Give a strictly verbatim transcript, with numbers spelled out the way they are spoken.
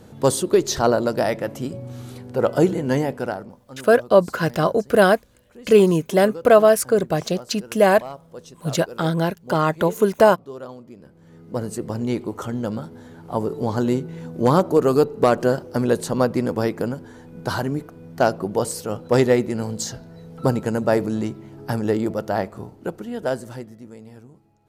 पशुकै छाला लगाएका थिए तर अहिले नयाँ करारमा फर अपघाता उपरांत ट्रेनींतल्यान प्रवास करपाचें चिंतल्यार म्हज्या आंगार कांटो फुलता. भनेपछि भनिएको खण्डमा अब उहाँले उहाँको रगतबाट हामीलाई क्षमा दिन भइकन धार्मिकताको वस्त्र पहिराइदिनुहुन्छ भनिकन बाइबलले हामीलाई यो बताएको. र प्रिय दाजुभाइ दिदीबहिनीहरू,